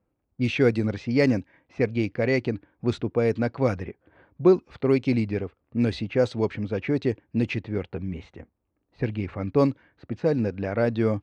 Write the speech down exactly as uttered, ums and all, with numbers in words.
Еще один россиянин, Сергей Корякин, выступает на квадре. Был в тройке лидеров, но сейчас в общем зачете на четвертом месте. Сергей Фонтон, специально для радио